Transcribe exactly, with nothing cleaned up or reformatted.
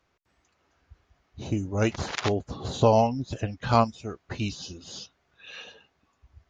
He writes both songs and concert pieces.